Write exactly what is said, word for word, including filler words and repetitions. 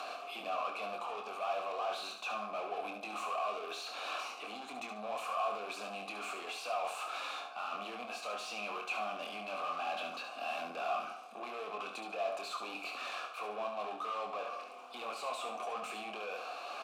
You know, again, the quote, the value of our lives is determined by what we do for others. If you can do more for others than you do for yourself, um, you're going to start seeing a return that you never imagined. And um, we were able to do that this week for one little girl, but, you know, it's also important for you to